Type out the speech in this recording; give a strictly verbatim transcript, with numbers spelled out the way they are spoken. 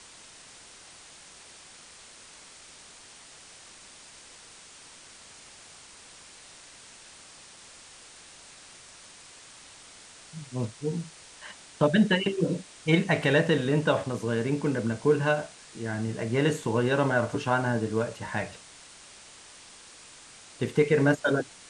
مظبوط. طب انت ايه ايه الاكلات اللي انت واحنا صغيرين كنا بناكلها، يعني الاجيال الصغيره ما يعرفوش عنها دلوقتي حاجه؟ تفتكر مثلا؟